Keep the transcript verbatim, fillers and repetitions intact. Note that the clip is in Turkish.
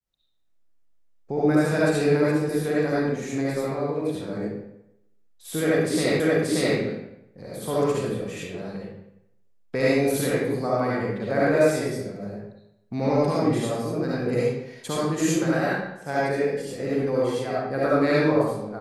Bu mesela çevirmenlikte sürekli hani düşünmek zorunda olduğumuz için hani sürekli şey sürekli şey gibi e, soru çözüyormuş gibi hani beynini sürekli kullanman gerekiyor. Ben biraz şey istiyorum hani monoton bir iş olsun hani bir çok düşünmeden sadece işte elimde o işi yap ya da memur olsun.